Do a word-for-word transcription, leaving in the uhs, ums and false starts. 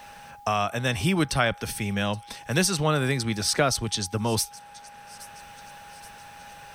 Uh, and then he would tie up the female. And this is one of the things we discuss, which is the most